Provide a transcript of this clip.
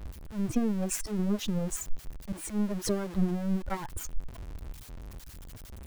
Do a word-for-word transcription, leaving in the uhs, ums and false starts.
Francine was still motionless, and seemed absorbed in her own thoughts.